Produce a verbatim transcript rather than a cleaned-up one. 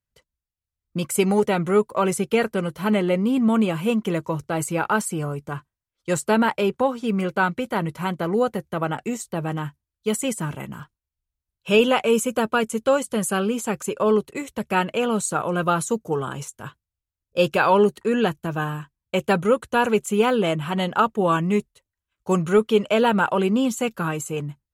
Miksi muuten Brooke olisi kertonut hänelle niin monia henkilökohtaisia asioita, jos tämä ei pohjimmiltaan pitänyt häntä luotettavana ystävänä ja sisarena? Heillä ei sitä paitsi toistensa lisäksi ollut yhtäkään elossa olevaa sukulaista. Eikä ollut yllättävää, että Brooke tarvitsi jälleen hänen apuaan nyt, kun Brooken elämä oli niin sekaisin